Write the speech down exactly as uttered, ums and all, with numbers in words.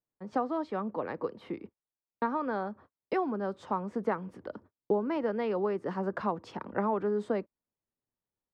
小时候喜欢滚来滚去，然后呢，因为我们的床是这样子的，我妹的那个位置它是靠墙，然后我就是睡